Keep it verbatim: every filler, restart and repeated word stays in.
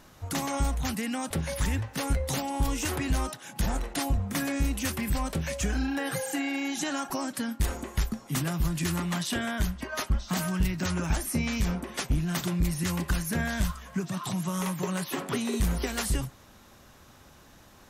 Toi, prends des notes, fais pas trop, je pilote. Droit au but, je pivote. Dieu merci, j'ai la cote. Il a vendu la machin, a volé dans le hassi. Il a tout misé au casin. Le patron va avoir la surprise. Y'a la surprise.